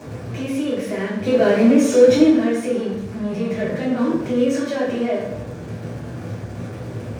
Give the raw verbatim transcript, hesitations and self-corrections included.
किसी एग्जाम के बारे में सोचने भर से ही मेरी धड़कन बहुत तेज हो जाती है।